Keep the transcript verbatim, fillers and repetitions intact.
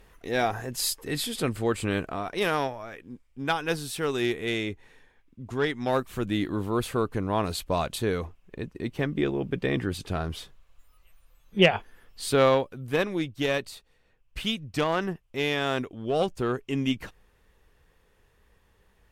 Yeah, it's it's just unfortunate. Uh, you know, not necessarily a great mark for the reverse Hurricane Rana spot, too. It it can be a little bit dangerous at times. Yeah. So then we get Pete Dunne and Walter in the